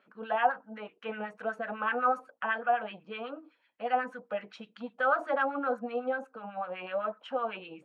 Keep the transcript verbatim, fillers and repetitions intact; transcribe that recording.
de que nuestros hermanos Álvaro y Jane eran súper chiquitos, eran unos niños como de ocho y